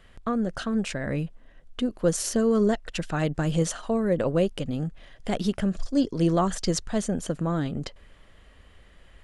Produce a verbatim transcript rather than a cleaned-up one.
On the contrary, Duke was so electrified by his horrid awakening that he completely lost his presence of mind.